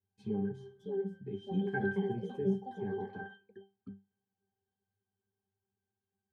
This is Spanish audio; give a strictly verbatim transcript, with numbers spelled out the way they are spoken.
de jícaras tristes que agotar.